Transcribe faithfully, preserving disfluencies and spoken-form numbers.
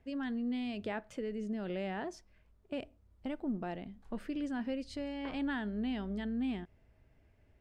Δήμα αν είναι και άπτεται της νεολαίας, ε, ρε κουμπάρε, οφείλεις να φέρεις και ένα νέο, μια νέα.